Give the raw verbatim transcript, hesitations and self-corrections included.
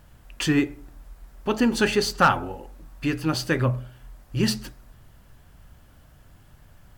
Czy po tym, co się stało piętnastego, jest